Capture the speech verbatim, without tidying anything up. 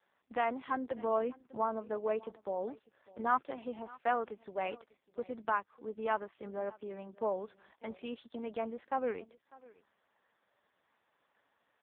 Then hand the boy one of the weighted balls, and after he has felt its weight, put it back with the other similar appearing balls and see if he can again discover it.